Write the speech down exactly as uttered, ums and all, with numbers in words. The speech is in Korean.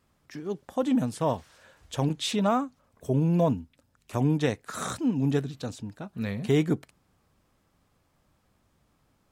쭉 퍼지면서 정치나 공론, 경제 큰 문제들 있지 않습니까? 네. 계급